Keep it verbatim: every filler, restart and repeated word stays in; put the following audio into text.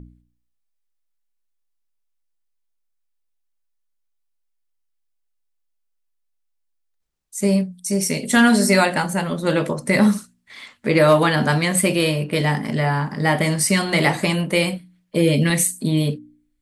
Sí, sí, sí. Yo no sé si va a alcanzar un solo posteo, pero bueno, también sé que, que la, la, la atención de la gente eh, no es